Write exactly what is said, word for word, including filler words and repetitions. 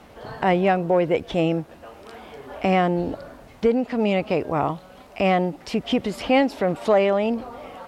a young boy that came and didn't communicate well. And to keep his hands from flailing,